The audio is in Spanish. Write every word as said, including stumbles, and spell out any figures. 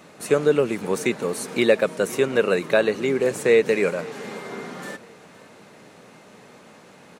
La función de los linfocitos y la captación de radicales libres se deteriora.